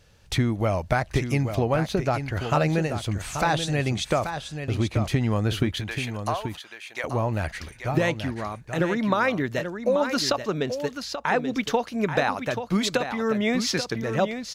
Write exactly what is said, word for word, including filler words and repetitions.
To, well, back to, to influenza, well, back to Doctor Hottingman, and some fascinating stuff fascinating as we stuff. continue on this week's edition on this week's edition. Get Well Naturally. Get Thank well you, Rob. And a reminder that all the supplements that I will be talking about that boost up your immune system, that help